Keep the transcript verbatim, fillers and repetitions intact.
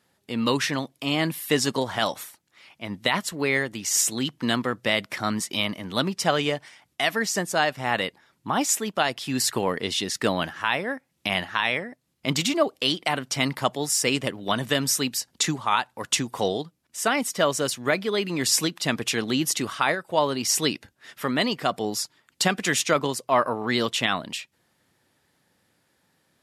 emotional, and physical health. And that's where the Sleep Number bed comes in. And let me tell you, ever since I've had it, my sleep I Q score is just going higher and higher. And did you know eight out of ten couples say that one of them sleeps too hot or too cold? Science tells us regulating your sleep temperature leads to higher quality sleep. For many couples, temperature struggles are a real challenge.